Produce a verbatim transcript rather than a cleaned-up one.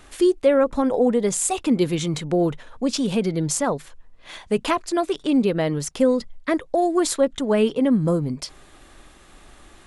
Feet thereupon ordered a second division to board, which he headed himself. The captain of the Indiaman was killed, and all were swept away in a moment.